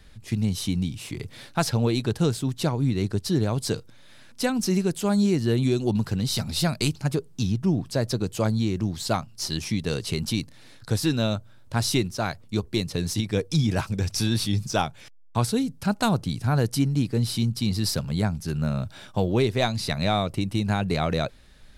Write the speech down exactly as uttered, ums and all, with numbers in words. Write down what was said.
去念心理学，他成为一个特殊教育的一个治疗者。这样子一个专业人员，我们可能想象，诶，他就一路在这个专业路上持续的前进。可是呢，他现在又变成是一个艺廊的执行长。好，所以他到底他的经历跟心境是什么样子呢？哦，我也非常想要听听他聊聊。